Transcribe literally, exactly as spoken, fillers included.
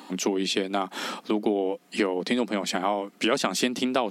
做一些。那如果有听众朋友想要比较想先听到